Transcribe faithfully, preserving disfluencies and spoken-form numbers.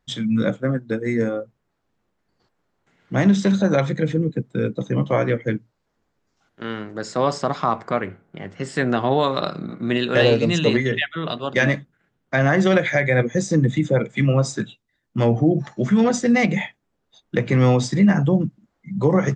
مش من الافلام اللي هي، مع انه ستيل خد على فكره فيلم كانت تقييماته عاليه وحلو. امم بس هو الصراحة عبقري، يعني تحس ان هو من لا لا، ده القليلين مش اللي يقدروا طبيعي. يعملوا الادوار دي. يعني انا عايز اقول لك حاجه، انا بحس ان في فرق في ممثل موهوب وفي ممثل ناجح، لكن الممثلين عندهم جرعه